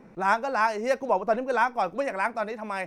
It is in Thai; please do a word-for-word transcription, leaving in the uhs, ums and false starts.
ล้างก็ล้างไอ้เหี้ยกูบอกว่าตอนนี้มึงล้างก่อนกูไม่อยากล้างตอนนี้ทำไม